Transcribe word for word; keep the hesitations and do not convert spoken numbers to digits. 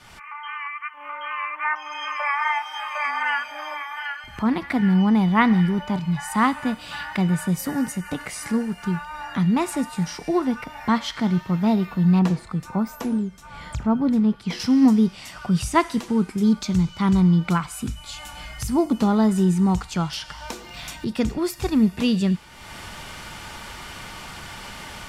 Ponekad me one rane jutarnje sate, kada se sunce tek sluti, a mesec još uvek baškari po velikoj nebeskoj postelji, probude neki šumovi koji svaki put liče na tanani glasić. Zvuk dolazi iz mog ćoška. I kad ustanem i priđem